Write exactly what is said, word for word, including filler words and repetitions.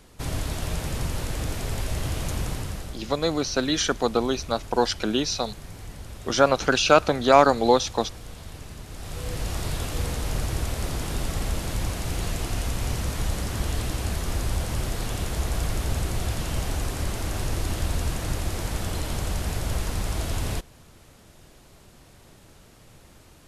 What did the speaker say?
І вони веселіше подались навпрошки лісом. Уже над Хрещатим Яром Лосько